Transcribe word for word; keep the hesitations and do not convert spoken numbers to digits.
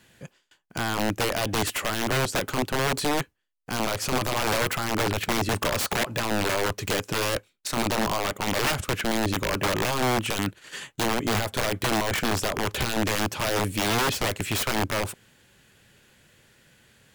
um, they add these triangles that come towards you. And like some of them are low triangles, which means you've got to squat down low to get through it. Some of them are like on the left, which means you've got to do a lunge, and you know, you have to like do motions that will turn the entire view. So like if you swing both